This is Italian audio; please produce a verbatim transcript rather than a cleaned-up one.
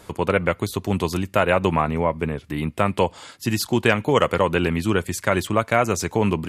Potrebbe a questo punto slittare a domani o a venerdì. Intanto si discute ancora però delle misure fiscali sulla casa. Secondo